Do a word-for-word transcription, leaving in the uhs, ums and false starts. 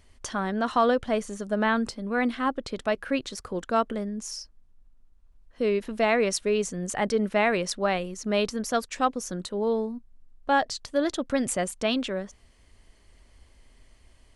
time, the hollow places of the mountain were inhabited by creatures called goblins, who, for various reasons and in various ways, made themselves troublesome to all, but to the little princess dangerous.